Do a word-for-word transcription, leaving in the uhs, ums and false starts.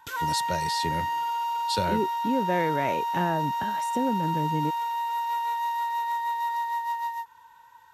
in the space, you know. So you, you're very right. Um, oh, I still remember the